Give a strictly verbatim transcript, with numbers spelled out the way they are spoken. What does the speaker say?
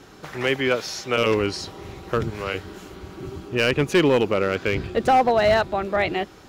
Maybe that snow is hurting my... Yeah, I can see it a little better, I think. It's all the way up on brightness.